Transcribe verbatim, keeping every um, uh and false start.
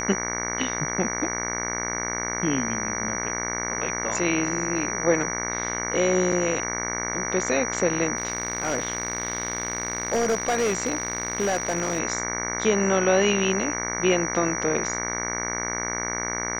Sí, sí, sí, es una pera. Correcto. Sí, sí, sí. Bueno, eh, empecé excelente. A ver, oro parece, plata no es. Quien no lo adivine, bien tonto es.